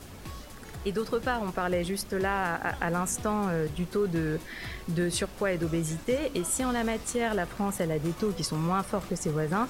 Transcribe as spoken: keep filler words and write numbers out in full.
Et d'autre part, on parlait juste là à, à l'instant euh, du taux de, de surpoids et d'obésité. Et si en la matière, la France elle a des taux qui sont moins forts que ses voisins,